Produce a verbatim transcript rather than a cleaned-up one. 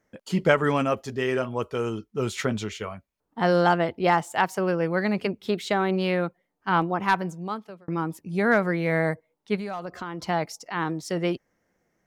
keep everyone up to date on what those those trends are showing. I love it. Yes, absolutely. We're going to keep showing you um, what happens month over month, year over year, give you all the context um, so that